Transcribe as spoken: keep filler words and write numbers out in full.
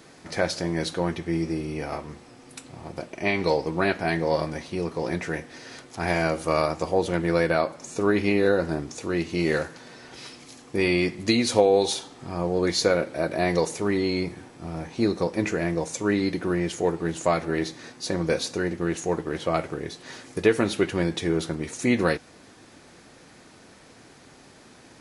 testing is going to be the um, uh, the angle, the ramp angle on the helical entry. I have uh, the holes are going to be laid out three here and then three here. The these holes uh, will be set at, at angle three, uh, helical entry angle three degrees, four degrees, five degrees. Same with this, three degrees, four degrees, five degrees. The difference between the two is going to be feed rate.